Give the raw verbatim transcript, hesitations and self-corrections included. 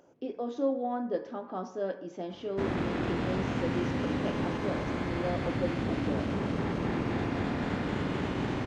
It also won the Town Council Essential Maintenance Service contract after a similar open tender.